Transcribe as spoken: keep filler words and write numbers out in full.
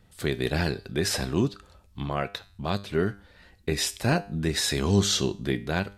Federal de Salud, Mark Butler, está deseoso de dar